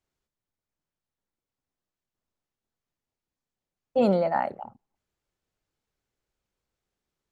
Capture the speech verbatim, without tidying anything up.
bin lirayla.